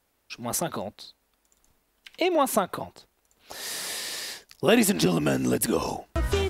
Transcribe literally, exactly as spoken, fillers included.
moins cinquante. Et moins cinquante. Ladies and gentlemen, let's go.